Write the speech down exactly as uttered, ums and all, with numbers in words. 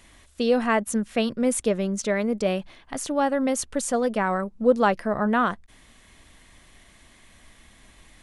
Theo had some faint misgivings during the day as to whether Miss Priscilla Gower would like her or not.